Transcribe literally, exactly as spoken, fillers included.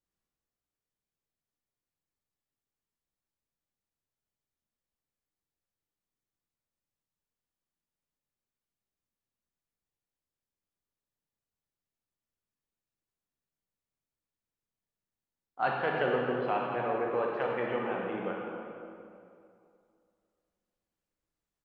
अच्छा चलो, तुम साथ में रहोगे तो अच्छा भेजो, मैं अभी ही बढ़ता हूँ।